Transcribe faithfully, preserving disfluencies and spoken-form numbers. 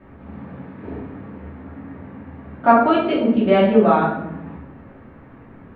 какой ты у тебя дела